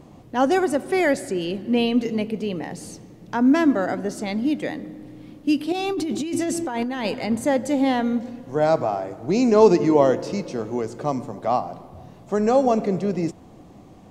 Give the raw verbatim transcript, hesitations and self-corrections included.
Now there was a Pharisee named Nicodemus, a member of the Sanhedrin. He came to Jesus by night and said to him, Rabbi, we know that you are a teacher who has come from God, for no one can do these